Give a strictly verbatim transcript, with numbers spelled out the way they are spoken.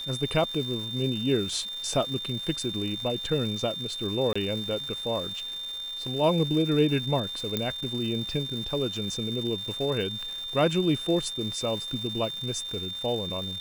as the captive of many years sat looking fixedly by turns at Mister Lorry and at Defarge. Some long obliterated marks of an actively intent intelligence in the middle of the forehead gradually forced themselves through the black mist that had fallen on him.